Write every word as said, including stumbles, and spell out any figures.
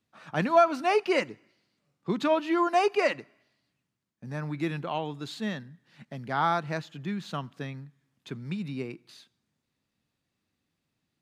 I knew I was naked. Who told you you were naked? And then we get into all of the sin, and God has to do something to mediate